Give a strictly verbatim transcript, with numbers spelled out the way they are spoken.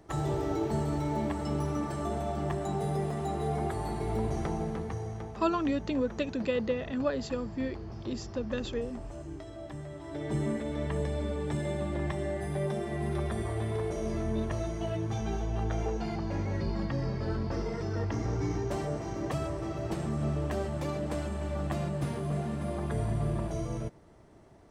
How long do you think it will take to get there, and what is your view is the best way?